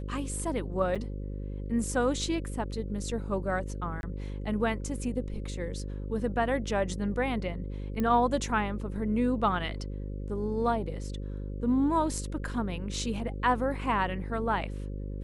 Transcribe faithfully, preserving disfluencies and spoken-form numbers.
I said it would. And so she accepted Mister Hogarth's arm and went to see the pictures with a better judge than Brandon, in all the triumph of her new bonnet, the lightest, the most becoming she had ever had in her life.